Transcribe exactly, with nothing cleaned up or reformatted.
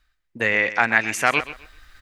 de analizarlo